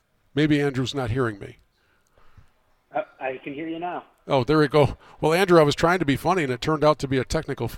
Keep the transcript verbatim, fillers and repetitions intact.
Maybe Andrew's not hearing me. I can hear you now. Oh, there we go. Well, Andrew, I was trying to be funny, and it turned out to be a technical